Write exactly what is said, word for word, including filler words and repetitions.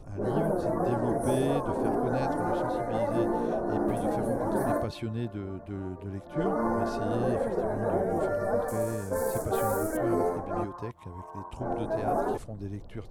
Un livre, c'est de développer, de faire connaître, de sensibiliser et puis de faire rencontrer des passionnés de, de, de lecture pour essayer effectivement de, de faire rencontrer ces passionnés de lecture avec des bibliothèques, avec des troupes de théâtre qui font des lectures